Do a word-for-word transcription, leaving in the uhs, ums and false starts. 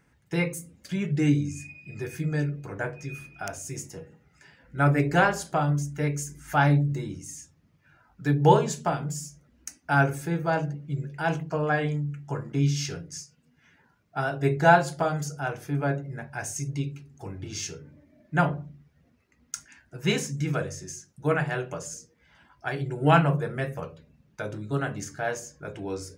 takes three days in the female reproductive uh, system. Now the girl's sperms takes five days. The boy's sperms are favored in alkaline conditions. Uh, the girl's sperms are favored in acidic condition. Now, these differences gonna help us uh, in one of the method that we're gonna discuss that was